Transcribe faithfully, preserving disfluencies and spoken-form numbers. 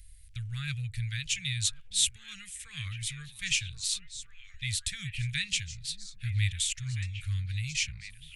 The rival convention is spawn of frogs or of fishes. These two conventions have made a strong combination.